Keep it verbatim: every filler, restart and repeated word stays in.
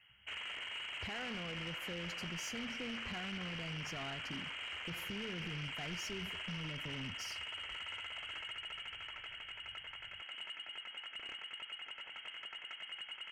Paranoid refers to the central paranoid anxiety, the fear of invasive malevolence.